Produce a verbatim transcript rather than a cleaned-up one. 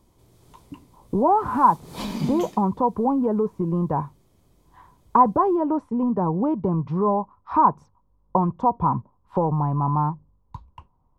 One heart dey on top one yellow cylinder. I buy yellow cylinder wey dem draw heart on top am for my mama.